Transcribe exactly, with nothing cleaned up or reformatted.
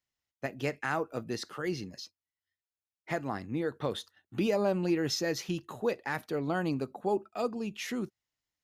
that get out of this craziness. Headline, New York Post. B L M leader says he quit after learning the, quote, ugly truth